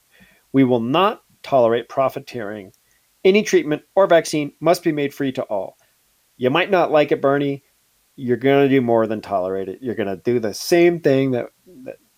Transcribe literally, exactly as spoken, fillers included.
We will not tolerate profiteering. Any treatment or vaccine must be made free to all. You might not like it, Bernie. You're going to do more than tolerate it. You're going to do the same thing that, that